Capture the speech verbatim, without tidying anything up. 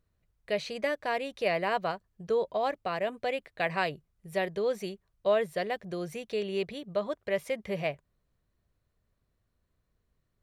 कशीदाकारी के अलावा दो और पारंपरिक कढ़ाई, ज़रदोज़ी और ज़लकदोज़ी के लिए भी बहुत प्रसिद्ध है।